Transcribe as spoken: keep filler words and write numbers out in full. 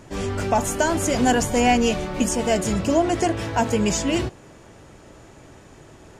К подстанции на расстоянии пятьдесят один километр от Эмишли